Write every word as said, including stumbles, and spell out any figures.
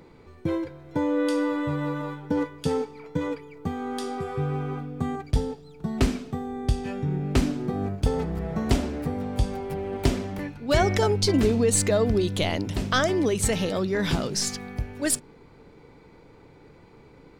Welcome to New Wisco Weekend. I'm Lisa Hale, your host.